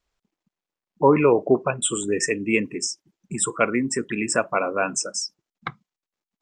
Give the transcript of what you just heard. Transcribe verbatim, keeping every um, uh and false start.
Hoy lo ocupan sus descendientes, y su jardín se utiliza para danzas.